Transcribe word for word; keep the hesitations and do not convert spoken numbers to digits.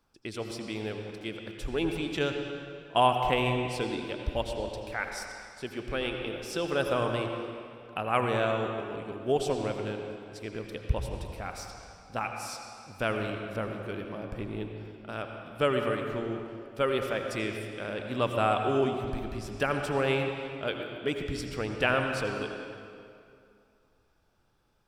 is obviously being able to give a terrain feature, arcane, so that you get plus one to cast. So if you're playing in a Sylvaneth army, Alarielle, or your Warsong Revenant is going to be able to get plus one to cast. That's very, very good in my opinion. Uh, very, very cool, very effective. Uh, you love that. Or you can pick a piece of damn terrain, uh, make a piece of terrain damn, so that